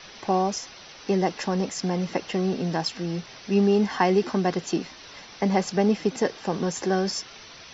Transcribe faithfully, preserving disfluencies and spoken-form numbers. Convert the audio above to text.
Pause. Electronics manufacturing industry remain highly competitive and has benefited from a slurs